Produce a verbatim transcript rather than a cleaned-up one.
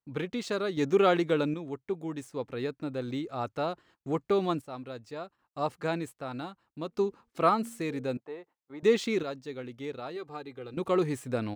ಬ್ರಿಟಿಷರ ಎದುರಾಳಿಗಳನ್ನು ಒಟ್ಟುಗೂಡಿಸುವ ಪ್ರಯತ್ನದಲ್ಲಿ ಆತ ಒಟ್ಟೋಮನ್ ಸಾಮ್ರಾಜ್ಯ, ಅಫ್ಘಾನಿಸ್ತಾನ ಮತ್ತು ಫ್ರಾನ್ಸ್ ಸೇರಿದಂತೆ ವಿದೇಶಿ ರಾಜ್ಯಗಳಿಗೆ ರಾಯಭಾರಿಗಳನ್ನು ಕಳುಹಿಸಿದನು.